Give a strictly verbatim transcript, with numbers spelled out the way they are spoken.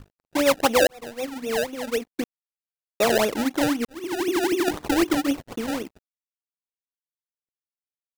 que o cabelo era vermelho, e que ela inclusive discute os estilos.